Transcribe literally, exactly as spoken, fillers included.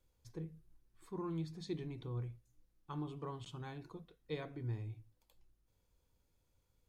Furono gli stessi genitori, Amos Bronson Alcott e Abbie May.